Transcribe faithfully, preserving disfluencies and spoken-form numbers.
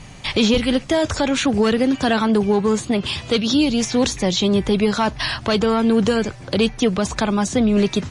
Жергілікті атқарушы орган Қарағанды облысының табиғи ресурстар және табиғат пайдалануды реттеу басқармасы мемлекеттік